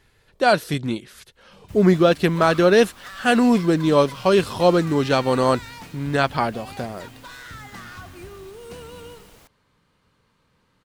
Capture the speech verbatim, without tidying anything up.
در سیدنیست. او میگوید که مدارس هنوز به نیازهای خواب نوجوانان نپرداختند.